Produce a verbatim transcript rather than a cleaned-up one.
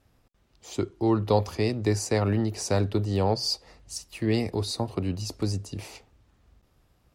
Ce hall d'entrée dessert l'unique salle d'audience située au centre du dispositif.